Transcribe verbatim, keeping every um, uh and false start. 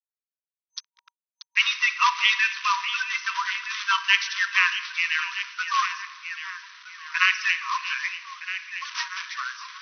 Anything? Okay, that's well. You need to bring this up next to your package, and I say, okay. And I say,